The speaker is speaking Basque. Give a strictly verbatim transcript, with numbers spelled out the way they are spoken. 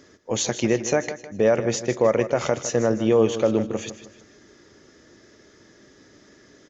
Osakidetzak behar besteko arreta jartzen al dio euskaldun profesionalei?